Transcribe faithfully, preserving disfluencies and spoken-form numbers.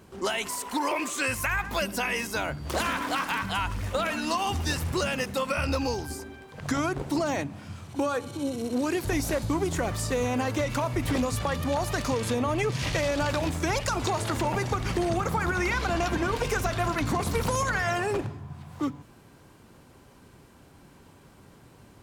Like scrumptious appetizer! I love this planet of animals! Good plan. But what if they set booby traps and I get caught between those spiked walls that close in on you and I don't think I'm claustrophobic, but what if I really am and I never knew because I've never been crushed before and...